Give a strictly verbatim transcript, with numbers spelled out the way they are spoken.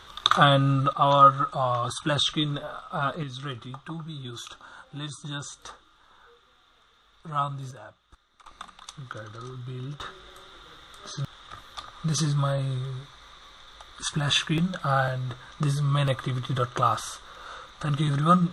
and our uh, splash screen uh, is ready to be used. Let's just run this app. Gradle build. This is my splash screen and this is main activity.class. Thank you everyone.